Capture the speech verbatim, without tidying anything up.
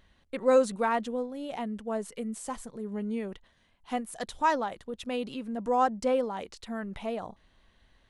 It rose gradually and was incessantly renewed, hence a twilight which made even the broad daylight turn pale.